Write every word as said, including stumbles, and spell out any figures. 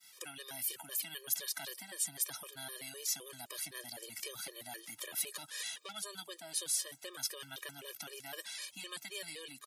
problema de circulación en nuestras carreteras en esta jornada de hoy, según la página de la Dirección General de Tráfico. Vamos dando cuenta de esos eh, temas que van marcando la actualidad, y en materia de eólico